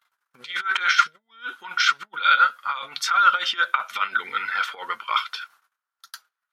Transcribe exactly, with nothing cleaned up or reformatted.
Die Wörter schwul und schwuler haben zahlreiche Abwandlungen hervorgebracht.